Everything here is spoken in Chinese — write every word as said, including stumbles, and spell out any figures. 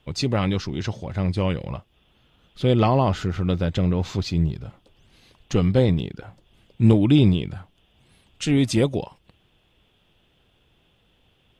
我基本上就属于是火上浇油了。所以老老实实的在郑州复习你的，准备你的，努力你的，至于结果，